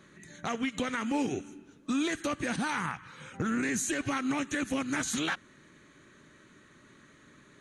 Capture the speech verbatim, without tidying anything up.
Are we gonna move? Lift up your heart. Receive anointing for next level.